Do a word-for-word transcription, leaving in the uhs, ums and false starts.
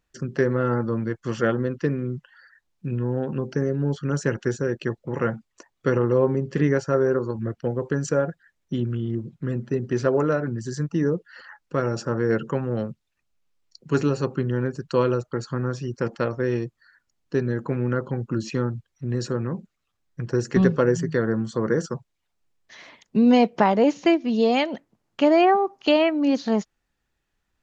es un tema donde pues realmente n- no, no tenemos una certeza de que ocurra, pero luego me intriga saber o me pongo a pensar y mi mente empieza a volar en ese sentido para saber cómo pues las opiniones de todas las personas y tratar de tener como una conclusión en eso, ¿no? Entonces, ¿qué te parece Ujú. que hablemos sobre eso? Me parece bien. Creo que mis